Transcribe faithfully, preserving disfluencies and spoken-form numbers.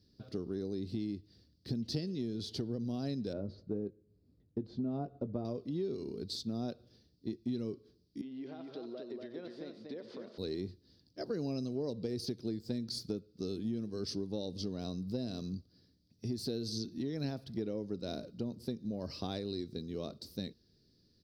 really, he continues to remind us that it's not about you. It's not, you know, you have, you to, have let, to let, if you're going to think, think differently, differently, everyone in the world basically thinks that the universe revolves around them. He says, you're going to have to get over that. Don't think more highly than you ought to think.